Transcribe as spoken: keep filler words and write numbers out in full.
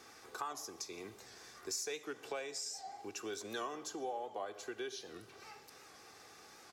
Constantine, the sacred place, which was known to all by tradition,